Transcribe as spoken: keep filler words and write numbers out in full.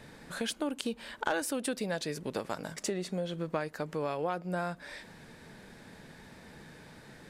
sznurki, ale są ciut inaczej zbudowane. Chcieliśmy, żeby bajka była ładna.